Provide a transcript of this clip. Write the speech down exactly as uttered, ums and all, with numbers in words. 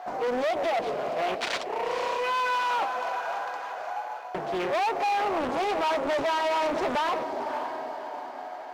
वो तो मुझे बहुत मजा आया उनसे बात